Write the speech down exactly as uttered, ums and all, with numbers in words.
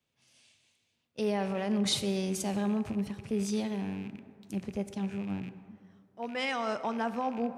Et euh, voilà, donc je fais ça vraiment pour me faire plaisir euh, et peut-être qu'un jour... Euh... On met euh, en avant beaucoup